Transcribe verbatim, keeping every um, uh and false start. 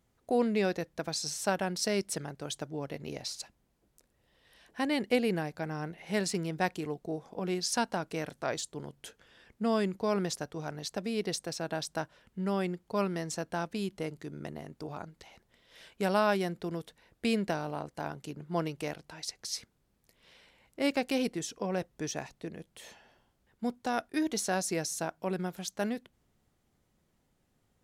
kunnioitettavassa sata seitsemäntoista vuoden iässä. Hänen elinaikanaan Helsingin väkiluku oli satakertaistunut noin kolmestatuhannestaviidestäsadasta noin kolmesataaviisikymmentätuhatta ja laajentunut pinta-alaltaankin moninkertaiseksi. Eikä kehitys ole pysähtynyt, mutta yhdessä asiassa olemme vasta nyt